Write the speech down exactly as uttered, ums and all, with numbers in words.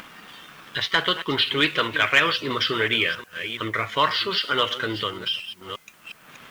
Està tot construït amb carreus i maçoneria, amb reforços en els cantons.